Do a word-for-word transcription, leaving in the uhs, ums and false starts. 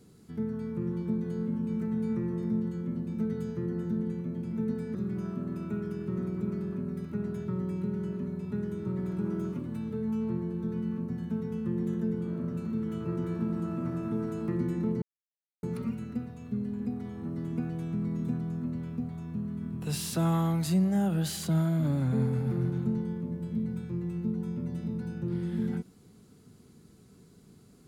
The songs you never sung,